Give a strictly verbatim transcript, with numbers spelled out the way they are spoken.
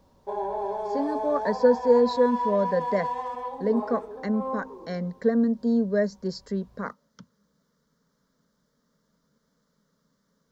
Singapore Association for the Deaf, Lengkok Empat and Clementi West Distripark.